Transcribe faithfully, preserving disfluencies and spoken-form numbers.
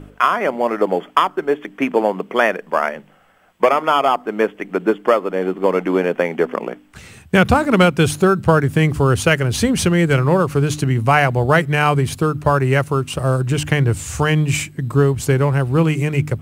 I am one of the most optimistic people on the planet, Brian, but I'm not optimistic that this president is going to do anything differently. Now, talking about this third-party thing for a second, it seems to me that in order for this to be viable, right now these third-party efforts are just kind of fringe groups. They don't have really any capacity.